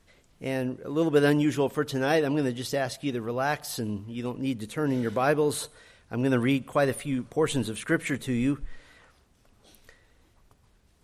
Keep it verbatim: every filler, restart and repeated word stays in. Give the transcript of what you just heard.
And a little bit unusual for tonight, I'm going to just ask you to relax, and you don't need to turn in your Bibles. I'm going to read quite a few portions of Scripture to you.